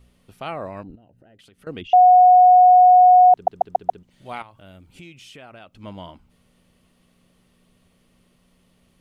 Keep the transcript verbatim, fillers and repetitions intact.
The firearm, no, actually, for me. Wow. Um, huge shout out to my mom.